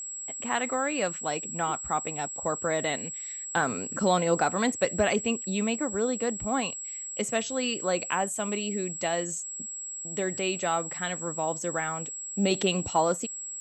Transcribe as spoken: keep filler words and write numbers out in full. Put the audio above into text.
category of like not propping up corporate and um, colonial governments. But but I think you make a really good point, especially like as somebody who does their day job kind of revolves around making policy